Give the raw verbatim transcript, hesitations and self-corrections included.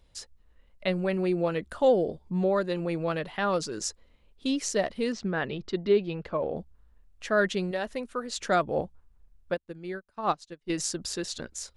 And when we wanted coal more than we wanted houses, he set his money to digging coal, charging nothing for his trouble but the mere cost of his subsistence.